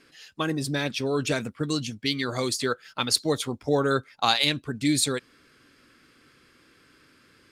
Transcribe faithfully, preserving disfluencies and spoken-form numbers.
My name is Matt George. I have the privilege of being your host here. I'm a sports reporter uh, and producer at